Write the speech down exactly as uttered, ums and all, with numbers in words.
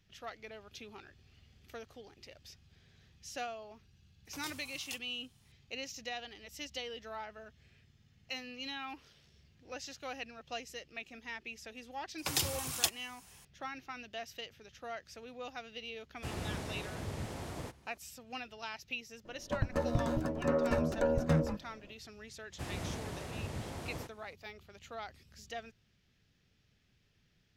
truck get over two hundred for the coolant tips. So it's not a big issue to me. It is to Devin, and it's his daily driver. And, you know, let's just go ahead and replace it, make him happy. So he's watching some forums right now, trying to find the best fit for the truck. So we will have a video coming on that later. That's one of the last pieces, but it's starting to cool off for winter time, so he's got some time to do some research and make sure that he gets the right thing for the truck. Because Devin